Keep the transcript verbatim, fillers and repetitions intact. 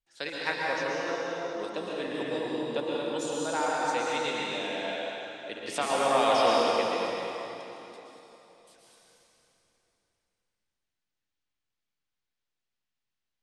فريق الحاج برشلونة مهتم بالهجوم ومهتم بنص الملعب وسايبين ال- الدفاع ورا شوية كده.